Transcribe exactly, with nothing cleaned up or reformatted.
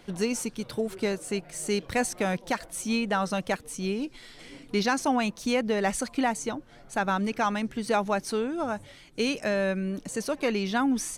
dire, c'est qu'ils trouvent que c'est, que c'est presque un quartier dans un quartier. Les gens sont inquiets de la circulation. Ça va amener quand même plusieurs voitures. Et euh, c'est sûr que les gens aussi